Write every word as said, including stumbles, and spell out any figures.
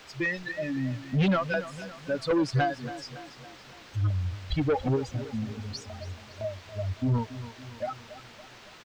it's been, and you know, that's that's always had its. Um, people always have the other side. Like, you know,